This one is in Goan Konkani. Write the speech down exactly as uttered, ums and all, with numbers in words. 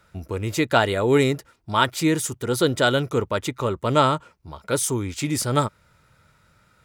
कंपनीचे कार्यावळींत माचयेर सूत्रसंचालन करपाची कल्पना म्हाका सोयीची दिसना.